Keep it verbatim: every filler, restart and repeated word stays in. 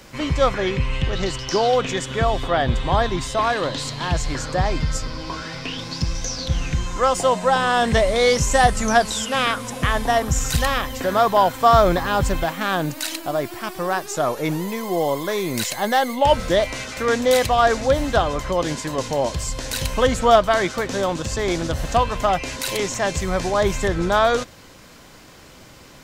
lovey-dovey with his gorgeous girlfriend Miley Cyrus as his date. Russell Brand is said to have snapped and then snatched a mobile phone out of the hand of a paparazzo in New Orleans and then lobbed it through a nearby window, according to reports. Police were very quickly on the scene and the photographer is said to have wasted no